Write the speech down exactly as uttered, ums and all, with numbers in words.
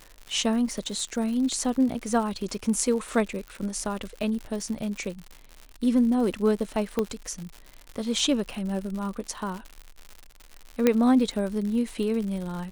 showing such a strange, sudden anxiety to conceal Frederick from the sight of any person entering, even though it were the faithful Dixon, that a shiver came over Margaret's heart. It reminded her of the new fear in their lives,